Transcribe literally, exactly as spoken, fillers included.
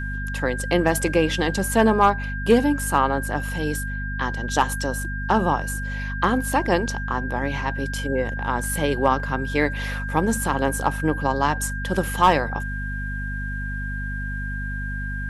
turns investigation into cinema, giving silence a face and injustice a voice. And second, I'm very happy to uh, say welcome here from the silence of nuclear labs to the fire of